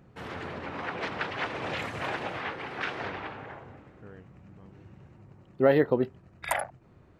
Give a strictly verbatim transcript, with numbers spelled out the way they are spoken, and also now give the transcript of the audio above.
Right here, Kobe.